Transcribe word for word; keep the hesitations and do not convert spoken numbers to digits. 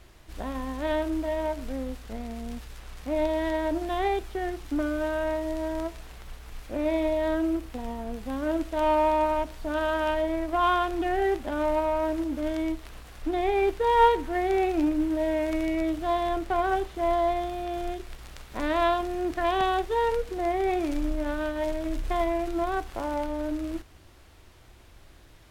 and everything in nature smiles. In pleasant thoughts I wandered on beneath the green leaves' ample shade, and presently I came upon